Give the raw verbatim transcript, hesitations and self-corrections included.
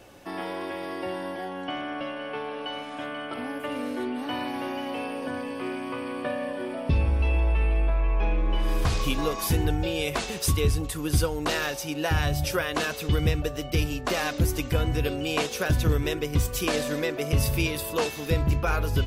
He looks in the mirror, stares into his own eyes. He lies, trying not to remember the day he died. Puts the gun to the mirror, tries to remember his tears, remember his fears. Flow of empty bottles of